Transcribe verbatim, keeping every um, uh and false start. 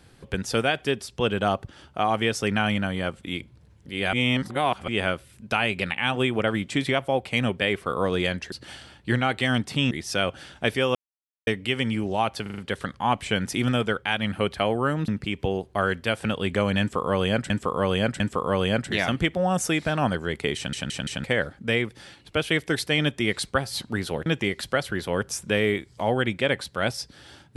And so that did split it up. Uh, obviously, now, you know, you have... You, You have games, you have Diagon Alley, whatever you choose. You have Volcano Bay for early entries. You're not guaranteed. So I feel like they're giving you lots of different options, even though they're adding hotel rooms, and people are definitely going in for early entry, in for early entry, in for early entry. Yeah. Some people want to sleep in on their vacation. Care. They've, especially if they're staying at the Express Resort. At the Express Resorts, they already get Express.